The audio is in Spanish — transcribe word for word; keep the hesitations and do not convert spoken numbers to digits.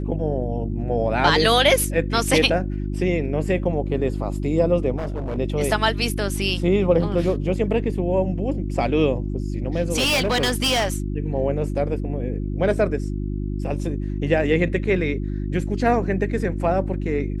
como modales, valores, no sé, etiqueta, sí, no sé, como que les fastidia a los demás, como el hecho de, está mal visto, sí. Sí, por ejemplo, Uf. yo, yo siempre que subo a un bus, saludo, pues si no me Sí, el buenos pues, días. Sí, como buenas tardes, como, eh, buenas tardes, salse, y ya, y hay gente que le, yo he escuchado gente que se enfada porque